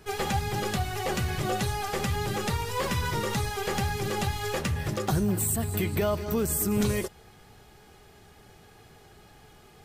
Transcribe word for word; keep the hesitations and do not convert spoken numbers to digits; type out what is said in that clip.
अंसक गप सुन